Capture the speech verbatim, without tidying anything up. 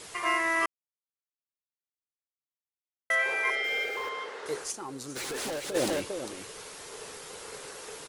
It sounds a little bit for me.